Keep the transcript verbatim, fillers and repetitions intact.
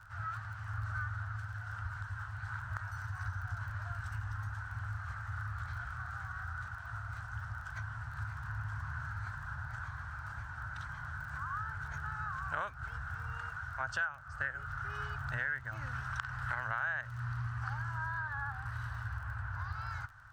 Oh, watch out. Stay. There we go. All right.